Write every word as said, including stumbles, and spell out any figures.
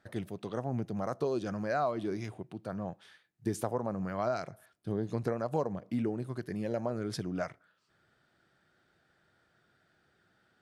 que el fotógrafo me tomara todo, ya no me daba. Y yo dije, jueputa, no, de esta forma no me va a dar. Tengo que encontrar una forma. Y lo único que tenía en la mano era el celular.